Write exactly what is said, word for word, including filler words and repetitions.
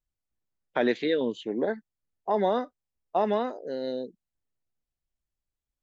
kalifiye unsurlar. Ama ama e,